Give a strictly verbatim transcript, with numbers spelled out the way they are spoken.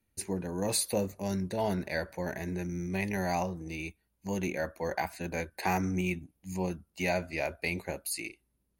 These were the Rostov-on-Don Airport and the Mineralny Vody Airport after the Kamyvodiyavia bankruptcy.